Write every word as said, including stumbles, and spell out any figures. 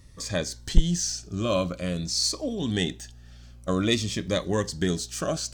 has peace, love, and soulmate. A relationship that works builds trust,